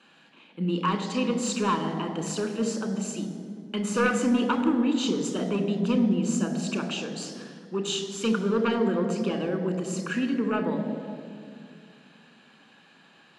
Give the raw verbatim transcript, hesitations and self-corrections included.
in the agitated strata at the surface of the sea. And so it's in the upper reaches that they begin these substructures, which sink little by little together with the secreted rubble